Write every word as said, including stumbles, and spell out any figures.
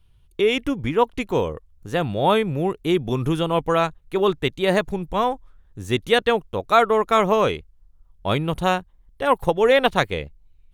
এইটো বিৰক্তিকৰ যে মই মোৰ এই বন্ধুজনৰ পৰা কেৱল তেতিয়াহে ফোন পাওঁ যেতিয়া তেওঁক টকাৰ দৰকাৰ হয়, অন্যথা তেওঁৰ খবৰেই নাথাকে।